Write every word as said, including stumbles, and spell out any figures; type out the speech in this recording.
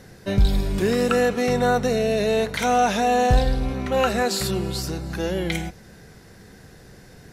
तेरे बिना देखा है महसूस कर